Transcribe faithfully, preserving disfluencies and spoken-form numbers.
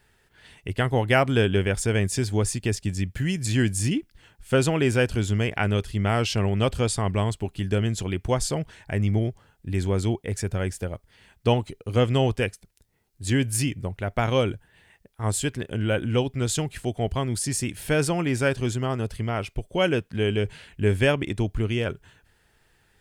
Et quand on regarde le, le verset vingt-six, voici qu'est-ce qu'il dit. « Puis Dieu dit, faisons les êtres humains à notre image, selon notre ressemblance, pour qu'ils dominent sur les poissons, animaux, les oiseaux, et cetera, et cetera » Donc, revenons au texte. Dieu dit, donc la parole. Ensuite, l'autre notion qu'il faut comprendre aussi, c'est « faisons les êtres humains à notre image ». Pourquoi le, le, le, le verbe est au pluriel?